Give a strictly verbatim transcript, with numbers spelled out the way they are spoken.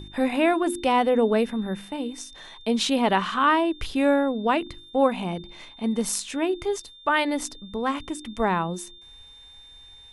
Her hair was gathered away from her face, and she had a high, pure, white forehead and the straightest, finest, blackest brows.